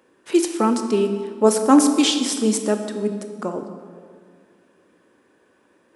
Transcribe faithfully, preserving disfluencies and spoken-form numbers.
His front teeth was conspicuously stepped with gold.